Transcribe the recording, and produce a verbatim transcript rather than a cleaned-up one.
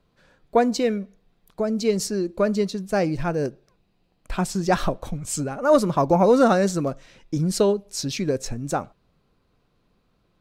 关键关键是关键就是在于它的它是一家好公司啊。那为什么好公司？好公司好像是什么营收持续的成长，